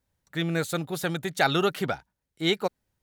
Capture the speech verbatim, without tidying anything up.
ଡିସ୍କ୍ରିମିନେସନକୁ ସେମିତି ଚାଲୁ ରଖିବା, ଏ କ